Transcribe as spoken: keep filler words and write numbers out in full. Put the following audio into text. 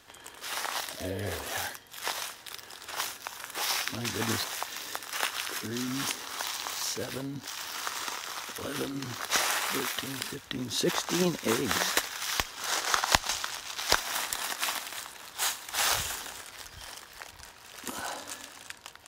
There they are. My goodness. Three, seven, eleven, thirteen, fifteen, sixteen eggs.